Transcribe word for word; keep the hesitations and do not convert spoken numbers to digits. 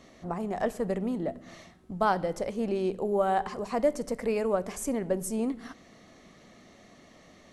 أربعين ألف برميل بعد تأهيل وحدات التكرير وتحسين البنزين